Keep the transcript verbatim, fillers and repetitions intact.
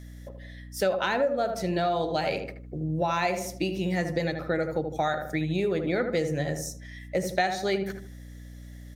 So I would love to know, like, why speaking has been a critical part for you in your business, especially